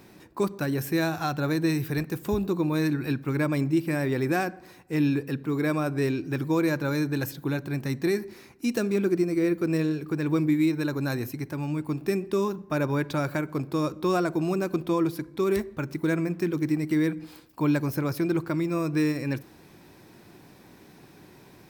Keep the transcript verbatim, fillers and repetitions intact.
costa, ya sea a través de diferentes fondos, como es el, el programa indígena de vialidad, el, el programa del, del GORE a través de la circular treinta y tres, y también lo que tiene que ver con el, con el buen vivir de la CONADI. Así que estamos muy contentos para poder trabajar con to, toda la comuna, con todos los sectores, particularmente lo que tiene que ver con la conservación de los caminos de energía.